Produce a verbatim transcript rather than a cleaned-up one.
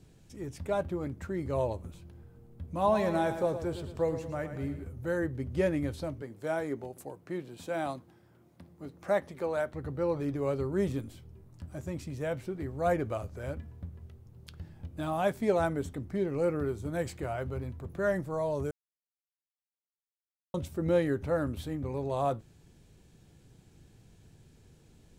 It's got to intrigue all of us. Molly and I thought this approach might be the very beginning of something valuable for Puget Sound with practical applicability to other regions. I think she's absolutely right about that. Now, I feel I'm as computer literate as the next guy, but in preparing for all of this, familiar terms seemed a little odd.